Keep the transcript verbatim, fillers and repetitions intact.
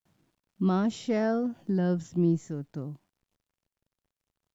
Machelle loves Mee Soto.